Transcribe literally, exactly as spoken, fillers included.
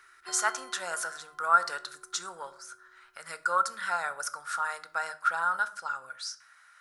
Her satin dress was embroidered with jewels, and her golden hair was confined by a crown of flowers.